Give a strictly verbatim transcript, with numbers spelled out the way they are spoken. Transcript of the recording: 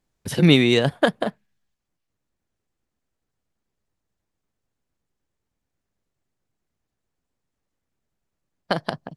Esa es mi vida.